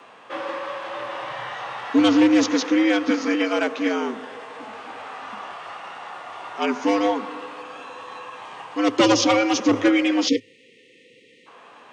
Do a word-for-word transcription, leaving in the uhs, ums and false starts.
Unas líneas que escribí antes de llegar aquí a, al foro. Bueno, todos sabemos por qué vinimos aquí.